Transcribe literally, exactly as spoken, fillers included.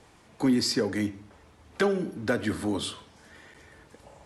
conheci alguém tão dadivoso.